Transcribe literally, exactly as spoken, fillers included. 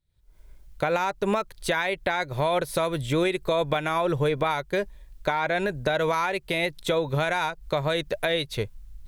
कलात्मक चारिटा घरसभ जोड़ि कऽ बनाओल होयबाक कारण दरवारकेँ चौघरा कहैत अछि।